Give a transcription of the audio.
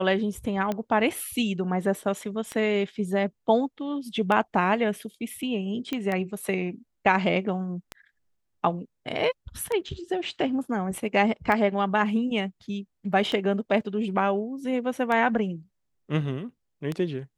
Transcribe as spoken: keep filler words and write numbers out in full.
Legends tem algo parecido, mas é só se você fizer pontos de batalha suficientes, e aí você carrega um. algum- é, não sei te dizer os termos, não. Aí você carre- carrega uma barrinha que vai chegando perto dos baús e aí você vai abrindo. Uhum, eu entendi.